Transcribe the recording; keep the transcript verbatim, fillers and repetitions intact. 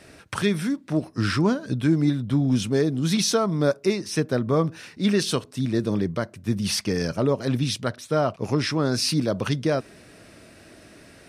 prévu pour juin deux mille douze, mais nous y sommes et cet album, il est sorti, il est dans les bacs des disquaires. Alors Elvis Blackstar rejoint ainsi la brigade